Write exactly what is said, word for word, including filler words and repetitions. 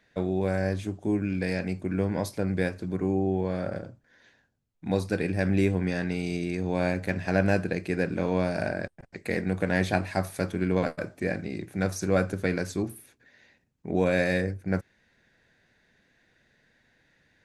وجوكول يعني كلهم أصلا بيعتبروه آه، مصدر إلهام ليهم. يعني هو كان حالة نادرة كده، اللي هو كأنه كان عايش على الحافة طول الوقت، يعني في نفس الوقت فيلسوف وفي نفس